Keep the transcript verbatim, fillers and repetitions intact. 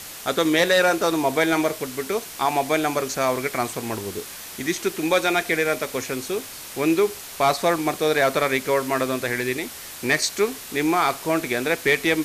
ಅಥವಾ ಮೇಲೆ ಇರೋಂಥ ಒಂದು ಮೊಬೈಲ್ ನಂಬರ್ ಕೊಟ್ಬಿಟ್ಟು ಆ ಮೊಬೈಲ್ ನಂಬರ್ಗೆ ಸಹ ಅವ್ರಿಗೆ ಟ್ರಾನ್ಸ್ಫರ್ ಮಾಡ್ಬೋದು. ಇದಿಷ್ಟು ತುಂಬ ಜನ ಕೇಳಿರೋಂಥ ಕ್ವಶನ್ಸು. ಒಂದು, ಪಾಸ್ವರ್ಡ್ ಮರ್ತೋದ್ರೆ ಯಾವ ಥರ ರಿಕವರ್ ಮಾಡೋದು ಅಂತ ಹೇಳಿದ್ದೀನಿ. ನೆಕ್ಸ್ಟು ನಿಮ್ಮ ಅಕೌಂಟ್ಗೆ ಅಂದರೆ ಪೇ ಟಿ ಎಮ್